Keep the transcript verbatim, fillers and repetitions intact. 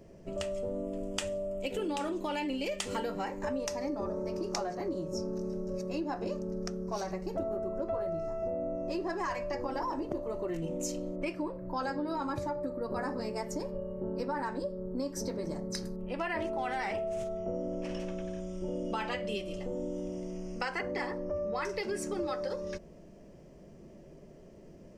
একটু নরম কলা নিলে ভালো হয়। আমি এখানে নরম দেখেই কলাটা নিয়েছি। এইভাবে কলাটাকে টুকরো টুকরো করে নিলাম। এইভাবে আরেকটা কলাও আমি টুকরো করে নিচ্ছি। দেখুন কলাগুলো আমার সব টুকরো করা হয়ে গেছে। এবার আমি নেক্সট স্টেপে যাচ্ছি। এবার আমি কড়ায় বাটার দিয়ে দিলাম। বাটারটা ওয়ান টেবিল স্পুন মতো